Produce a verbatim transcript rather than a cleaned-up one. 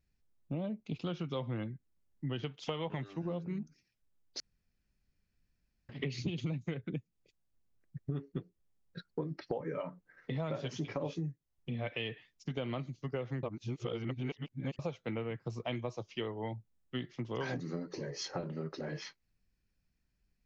Ja, ich lösche jetzt auch mal. Aber ich habe zwei Wochen am Flughafen. Richtig langweilig. Und Feuer. Ja, das Essen kaufen. Ja, ey, es gibt ja an manchen Flughafen, da also eine Wasserspender, da kostet ein Wasser vier Euro. fünf Euro. Halt wirklich, halt wirklich.